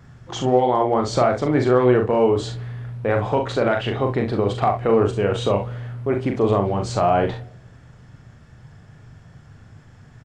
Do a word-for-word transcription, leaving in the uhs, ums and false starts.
Hooks roll on one side. Some of these earlier bows, they have hooks that actually hook into those top pillars there, so we're going to keep those on one side.